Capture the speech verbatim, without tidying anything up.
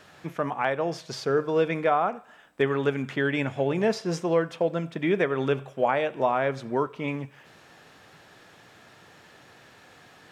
from idols to serve the living God. They were to live in purity and holiness, as the Lord told them to do. They were to live quiet lives, working